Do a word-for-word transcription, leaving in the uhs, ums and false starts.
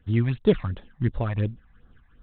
view is different, replied Ed.